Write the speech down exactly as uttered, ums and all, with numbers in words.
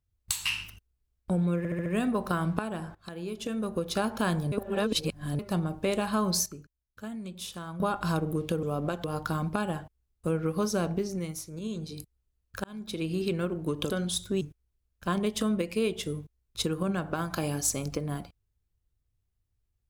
Omu rurembo Kampala hariyo ekyombeko kya kanyina ekyokureebeka Mapera House kandi nikishangwa aha ruguuto rwa Kampala oruriho za bizinesi nyingi kandi kiri haihi n'oruguuto kandi ekyombeko ekyo kiriho na banka ya Centenary.